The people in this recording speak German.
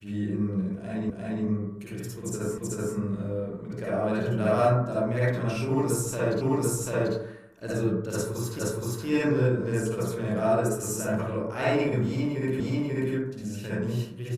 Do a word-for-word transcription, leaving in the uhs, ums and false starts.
wie in, in einigen, einigen Gerichtsprozessen äh, mitgearbeitet. Und daran, da merkt man schon, dass es halt, dass es halt also das Frustrierende in der Situation ja gerade ist, dass es einfach nur einige wenige, wenige gibt, die sich halt nicht richtig